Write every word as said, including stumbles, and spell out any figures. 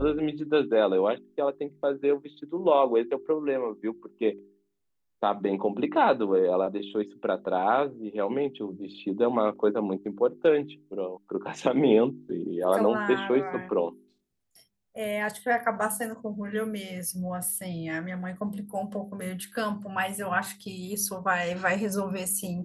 todas as medidas dela. Eu acho que ela tem que fazer o vestido logo. Esse é o problema, viu? Porque tá bem complicado. Ela deixou isso para trás e realmente o vestido é uma coisa muito importante pro, pro casamento e ela não Claro, deixou isso é. pronto. É, acho que vai acabar sendo com o Julio mesmo, assim, a minha mãe complicou um pouco o meio de campo, mas eu acho que isso vai, vai resolver sim.